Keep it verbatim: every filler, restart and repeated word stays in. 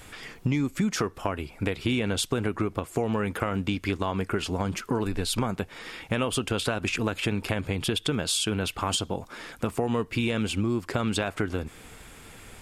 New Future Party that he and a splinter group of former and current D P lawmakers launched early this month, and also to establish election campaign system as soon as possible. The former P M's move comes after the